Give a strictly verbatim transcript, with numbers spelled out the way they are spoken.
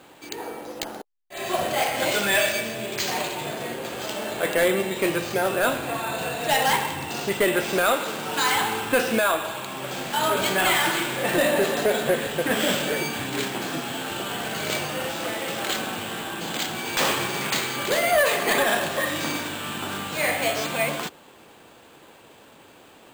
Okay, you can dismount now. Do I what? You can dismount. Kyle? Dismount. Oh, dismount. You're a pitch, Corey.